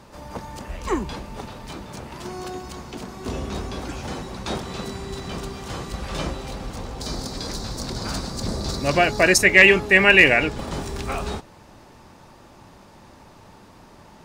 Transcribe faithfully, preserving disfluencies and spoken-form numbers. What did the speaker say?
No, pa parece que hay un tema legal.